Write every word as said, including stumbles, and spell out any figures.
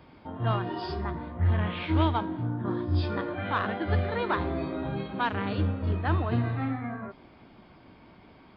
Точно, хорошо вам, точно. Парк закрывается. Пора идти домой.